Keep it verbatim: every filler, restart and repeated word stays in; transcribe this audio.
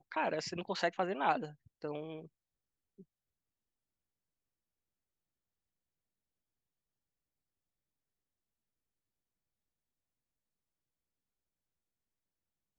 cara, você não consegue fazer nada. Então,